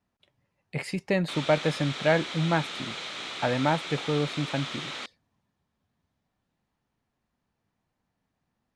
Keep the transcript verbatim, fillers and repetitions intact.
Existe en su parte central un mástil, además de juegos infantiles.